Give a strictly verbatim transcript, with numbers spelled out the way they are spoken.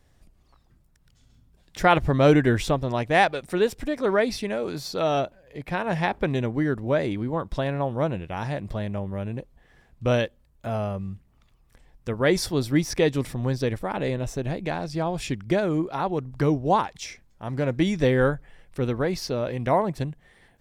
try to promote it or something like that. But for this particular race, you know, it was uh, it kind of happened in a weird way. We weren't planning on running it. I hadn't planned on running it. But um, the race was rescheduled from Wednesday to Friday, and I said, hey, guys, y'all should go. I would go watch. I'm going to be there for the race uh, in Darlington.